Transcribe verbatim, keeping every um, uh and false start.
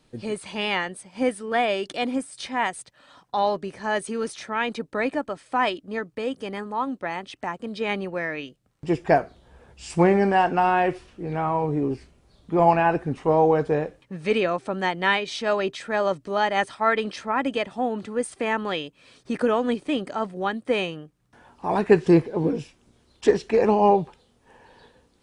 His hands, his leg, and his chest, all because he was trying to break up a fight near Bacon and Long Branch back in January. Just kept swinging that knife, you know, he was going out of control with it. Video from that night show a trail of blood as Harding tried to get home to his family. He could only think of one thing. All I could think of was just get home.